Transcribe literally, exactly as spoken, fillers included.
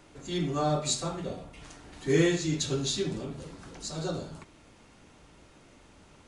이 문화 비슷합니다. 돼지 전시 문화입니다. 싸잖아요.